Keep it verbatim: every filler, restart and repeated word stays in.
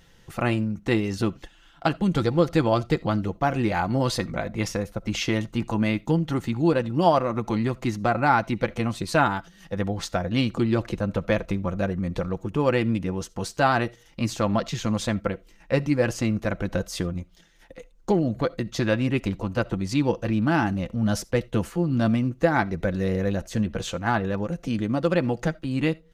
frainteso, al punto che molte volte quando parliamo sembra di essere stati scelti come controfigura di un horror con gli occhi sbarrati perché non si sa e devo stare lì con gli occhi tanto aperti a guardare il mio interlocutore, mi devo spostare, insomma ci sono sempre eh, diverse interpretazioni. Comunque c'è da dire che il contatto visivo rimane un aspetto fondamentale per le relazioni personali e lavorative, ma dovremmo capire